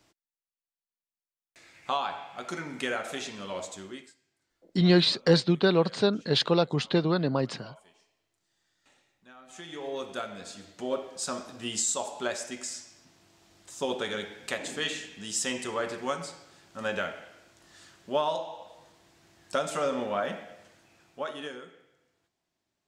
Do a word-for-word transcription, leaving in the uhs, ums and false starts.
Inoiz ez dute lortzen eskolak uste duen emaitza. I'm sure you all have done this. You've bought some these soft plastics, thought they're going to catch fish, these center-weighted ones, and they don't. Well, don't throw them away. What you do